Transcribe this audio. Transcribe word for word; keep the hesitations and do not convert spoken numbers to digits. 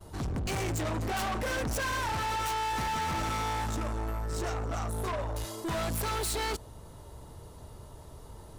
依旧高歌唱，就下拉索。我从学